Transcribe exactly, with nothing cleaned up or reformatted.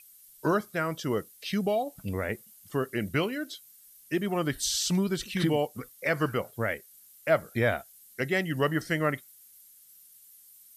Earth down to a cue ball, right? For in billiards, it'd be one of the smoothest cue, cue ball ever built, right? Ever, yeah. Again, you rub your finger on it.